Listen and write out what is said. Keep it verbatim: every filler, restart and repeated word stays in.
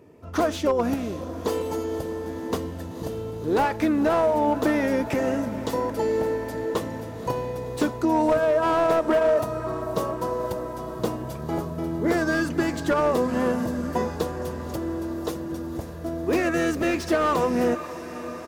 Crush your head like an old beer can. Took away our breath with his big strong hand. With his big strong hand.